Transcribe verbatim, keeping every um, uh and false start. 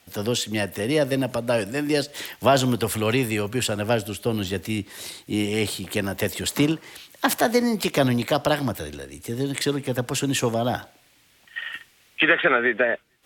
Θα δώσει μια εταιρεία, δεν απαντάει ο Δένδιας. Βάζουμε το Φλωρίδη, ο οποίος ανεβάζει τους τόνους γιατί έχει και ένα τέτοιο στυλ. Αυτά δεν είναι και κανονικά πράγματα δηλαδή. Και δεν ξέρω κατά πόσο είναι σοβαρά. Κοίταξε να δείτε.